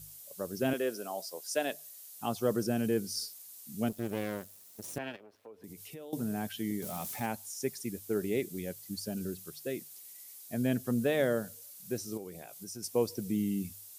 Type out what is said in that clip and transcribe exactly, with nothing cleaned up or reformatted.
of Representatives and also Senate. House of Representatives went through there. The Senate, it was supposed to get killed, and it actually uh, passed sixty to thirty-eight. We have two senators per state. And then from there, this is what we have. This is supposed to be